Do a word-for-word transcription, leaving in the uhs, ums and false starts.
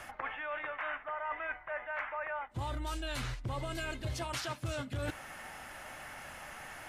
Uçuyor yıldızlara müptezel bayan. Harmanım, baba nerede çarşafım? Gö